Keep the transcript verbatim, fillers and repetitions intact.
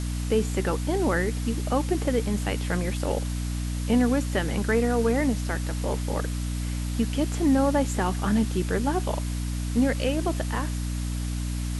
space to go inward, you open to the insights from your soul. Inner wisdom and greater awareness start to flow forth. You get to know thyself on a deeper level, and you're able to ask